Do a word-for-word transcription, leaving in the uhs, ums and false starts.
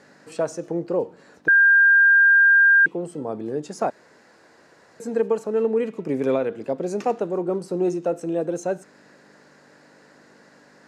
șase punct ro. Consumabile necesare. Întrebări sau nelămuriri cu privire la replica prezentată, vă rugăm să nu ezitați să ne le adresați.